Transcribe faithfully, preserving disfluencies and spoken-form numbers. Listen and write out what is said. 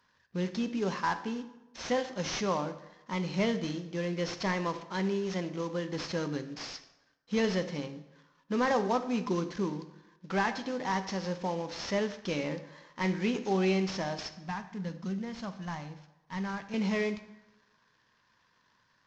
will keep you happy, self-assured and healthy during this time of unease and global disturbance. Here's the thing, no matter what we go through, gratitude acts as a form of self-care and reorients us back to the goodness of life and our inherent